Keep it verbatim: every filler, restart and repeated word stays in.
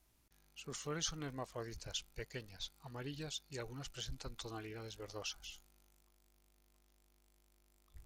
Sus flores son hermafroditas, pequeñas, amarillas y algunas presentan tonalidades verdosas.